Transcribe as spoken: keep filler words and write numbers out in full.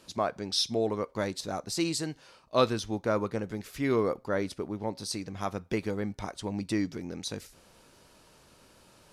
might bring smaller upgrades throughout the season. Others will go, we're going to bring fewer upgrades, but we want to see them have a bigger impact when we do bring them. So